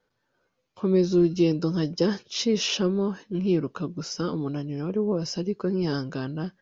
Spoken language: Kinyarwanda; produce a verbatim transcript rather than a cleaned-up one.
nkomeza urugendo nkajya nshishamo nkiruka gusa umunaniro wari wose ariko nkihangana